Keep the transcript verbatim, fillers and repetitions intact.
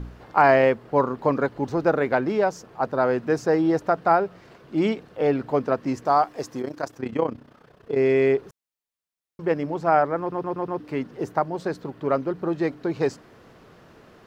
eh, por, con recursos de regalías a través de C I estatal y el contratista Steven Castrillón. Eh, venimos a dar la nota no, no, no, que estamos estructurando el proyecto y gestionando